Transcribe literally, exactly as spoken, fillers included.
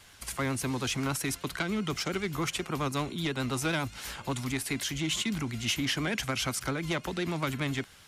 W trwającym od osiemnastej spotkaniu do przerwy goście prowadzą jeden do zera. O dwudziestej trzydzieści drugi dzisiejszy mecz warszawska Legia podejmować będzie